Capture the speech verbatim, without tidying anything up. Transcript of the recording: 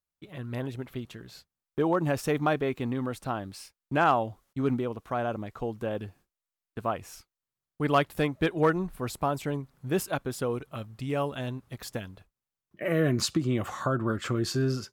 and management features. Bitwarden has saved my bacon numerous times. Now, you wouldn't be able to pry it out of my cold, dead device. We'd like to thank Bitwarden for sponsoring this episode of D L N Extend. And speaking of hardware choices,